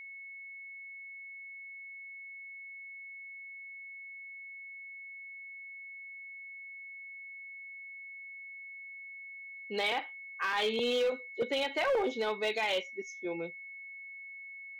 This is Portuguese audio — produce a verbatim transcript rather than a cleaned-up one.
Né? Aí eu, eu tenho até hoje, né, o V H S desse filme.